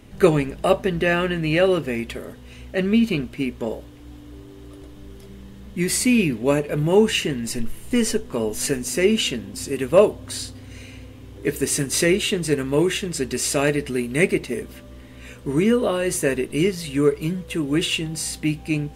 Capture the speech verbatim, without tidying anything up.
going up and down in the elevator and meeting people. You see what emotions and physical sensations it evokes. If the sensations and emotions are decidedly negative, realize that it is your intuition speaking